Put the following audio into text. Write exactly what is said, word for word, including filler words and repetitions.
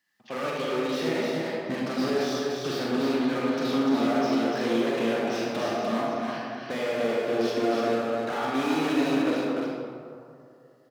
forma que lo hice, entonces pues a mí realmente son palabras y yo creía que eran así todas, ¿no? Pero pues a mí